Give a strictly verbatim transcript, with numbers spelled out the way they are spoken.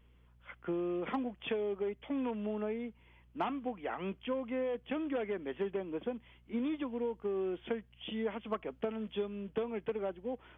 그 한국 측의 통로문의 남북 양쪽에 정교하게 매설된 것은 인위적으로 그 설치할 수밖에 없다는 점 등을 들어가지고